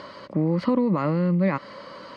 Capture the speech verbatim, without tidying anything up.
서로 마음을